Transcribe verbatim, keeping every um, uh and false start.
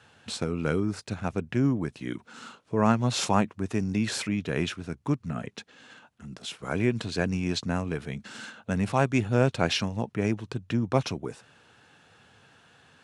so loath to have ado with you, for I must fight within these three days with a good knight, and as valiant as any is now living, and if I be hurt I shall not be able to do better with.